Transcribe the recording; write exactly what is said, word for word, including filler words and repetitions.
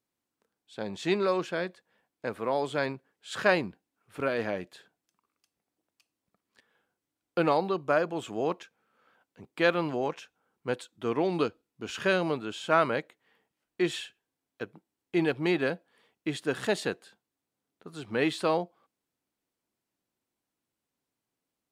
zijn zinloosheid en vooral zijn schijnvrijheid. Een ander Bijbels woord, een kernwoord met de ronde beschermende samek, is het, in het midden is de gesed. Dat is meestal